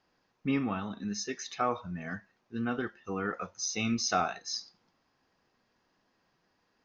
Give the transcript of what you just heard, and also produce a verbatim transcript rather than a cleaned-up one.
Meanwhile, in the sixth Talhamare is another pillar of the same size.